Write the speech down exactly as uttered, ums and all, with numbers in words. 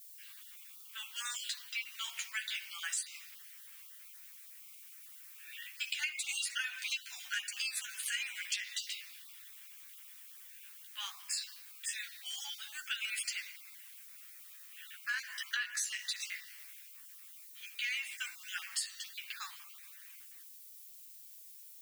The world did not recognize him. He came to his own people, and even they rejected him. But to all who believed him and accepted him, he gave the right to become